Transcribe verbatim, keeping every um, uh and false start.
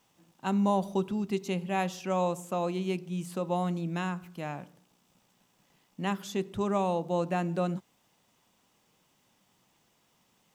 اما خطوط چهره‌اش را سایه گیسوانی محو کرد. نقش تو را با دندان